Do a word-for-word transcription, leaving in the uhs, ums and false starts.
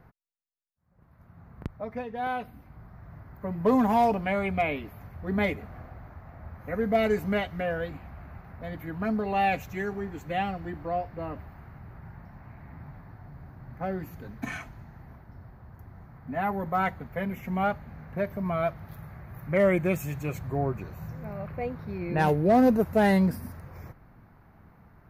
Okay guys, from Boone Hall to Mary Mays, we made it. Everybody's met Mary, and if you remember last year, we was down and we brought the posting. Now we're back to finish them up, pick them up. Mary, this is just gorgeous. Oh, thank you. Now, one of the things